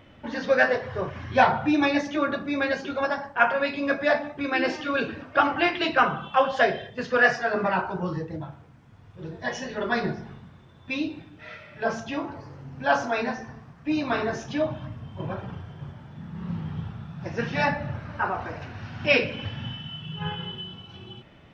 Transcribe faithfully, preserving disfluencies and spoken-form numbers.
which is forget. So yeah, P minus Q into P minus Q का मतलब after waking up here P minus Q will completely come outside, जिसको rational number आपको बोल देते हैं. तो x is equal to minus P plus Q plus minus P minus Q over. Is it clear? अब आप A